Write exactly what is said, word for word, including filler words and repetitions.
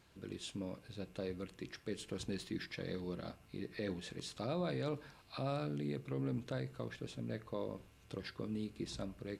Bili smo za taj vrtić petsto osamdeset tisuća eura E U sredstava, jel? Ali je problem taj, kao što sam rekao, troškovnik i sam projekt